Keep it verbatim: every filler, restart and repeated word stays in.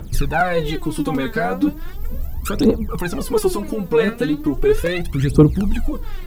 Cidade, consulta ao mercado. Oferecemos uma solução completa ali para o prefeito, para o gestor público,